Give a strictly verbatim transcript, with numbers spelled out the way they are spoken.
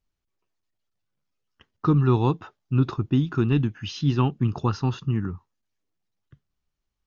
Comme l'Europe, notre pays connaît depuis six ans une croissance nulle.